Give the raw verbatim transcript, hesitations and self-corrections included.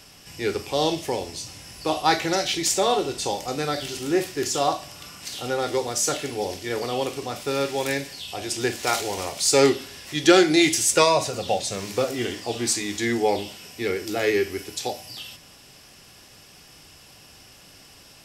you know, the palm fronds. But I can actually start at the top, and then I can just lift this up, and then I've got my second one. You know, when I want to put my third one in, I just lift that one up. So you don't need to start at the bottom, but you know, obviously you do want, you know, it layered with the top